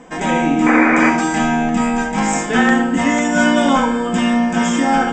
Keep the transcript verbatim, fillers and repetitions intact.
Standing